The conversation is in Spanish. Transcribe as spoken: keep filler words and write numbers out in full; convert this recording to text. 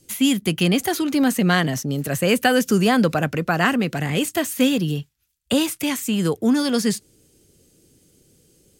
decirte que en estas últimas semanas, mientras he estado estudiando para prepararme para esta serie, este ha sido uno de los estudios